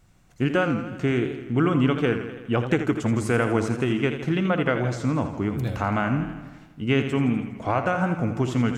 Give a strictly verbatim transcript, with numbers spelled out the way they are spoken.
일단 그 물론 이렇게 역대급 종부세라고 했을 때 이게 틀린 말이라고 할 수는 없고요. 네. 다만 이게 좀 과다한 공포심을